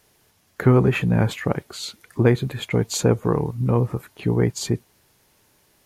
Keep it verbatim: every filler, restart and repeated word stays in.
Coalition airstrikes later destroyed several north of Kuwait City.